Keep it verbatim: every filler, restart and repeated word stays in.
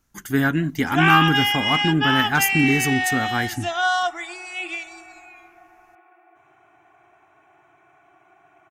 werden, die Annahme der Verordnung bei der ersten Lesung zu erreichen.